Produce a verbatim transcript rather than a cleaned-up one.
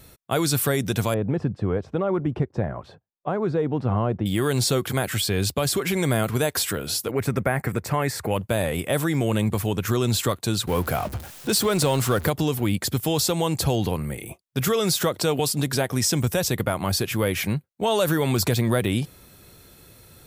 I was afraid that if I admitted to it, then I would be kicked out. I was able to hide the urine-soaked mattresses by switching them out with extras that were to the back of the Thai squad bay every morning before the drill instructors woke up. This went on for a couple of weeks before someone told on me. The drill instructor wasn't exactly sympathetic about my situation. While everyone was getting ready,